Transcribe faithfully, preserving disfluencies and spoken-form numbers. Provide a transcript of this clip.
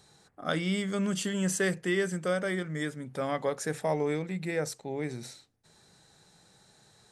Aí eu não tinha certeza, então era ele mesmo. Então agora que você falou, eu liguei as coisas.